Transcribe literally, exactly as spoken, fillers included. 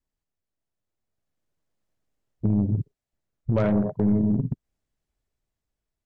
Ừ. Bạn cũng